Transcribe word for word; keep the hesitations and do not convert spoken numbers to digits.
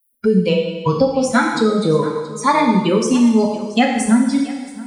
分で男さん頂上、さらに稜線を約さんじゅっ